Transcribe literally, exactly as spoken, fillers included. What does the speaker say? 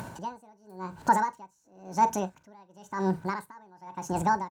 Wiemy z rodzin pozałatwiać rzeczy, które gdzieś tam narastały, może jakaś niezgoda.